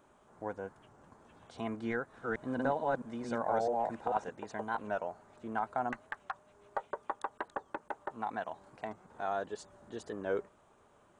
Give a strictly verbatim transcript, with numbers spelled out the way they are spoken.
or the cam gear or in the belt. These are all composite. These are not metal. If you knock on them, not metal. Okay, uh, just just a note.